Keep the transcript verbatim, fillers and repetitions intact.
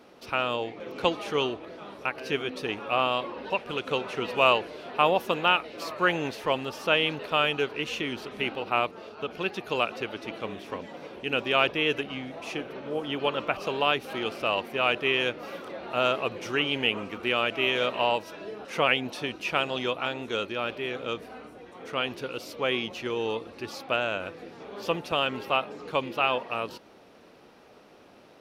How cultural activity, uh, popular culture as well, how often that springs from the same kind of issues that people have that political activity comes from. You know, the idea that you should, you want a better life for yourself, the idea uh, of dreaming, the idea of trying to channel your anger, the idea of trying to assuage your despair. Sometimes that comes out as